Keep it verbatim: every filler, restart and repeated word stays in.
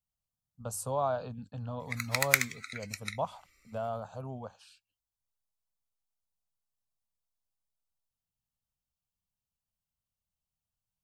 بس هو ان ان هو ان هو ي- يعني في البحر ده حلو ووحش.